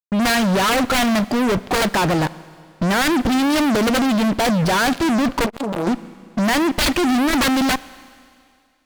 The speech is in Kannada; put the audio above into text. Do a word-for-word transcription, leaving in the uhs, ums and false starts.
ನಾ ಯಾವ ಕಾರಣಕ್ಕೂ ಒಪ್ಕೊಳಕ್ಕಾಗಲ್ಲ. ನಾನ್ ಪ್ರೀಮಿಯಂ ಡೆಲಿವರಿಗಿಂತ ಜಾಸ್ತಿ ದುಡ್ಡು ಕೊಟ್ಟು ನನ್ನ ಪ್ಯಾಕೇಜ್ ಇನ್ನೂ ಬಂದಿಲ್ಲ.